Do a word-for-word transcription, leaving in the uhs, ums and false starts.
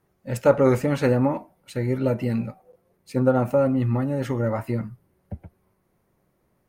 Esta producción se llamó "Seguir latiendo", siendo lanzada el mismo año de su grabación.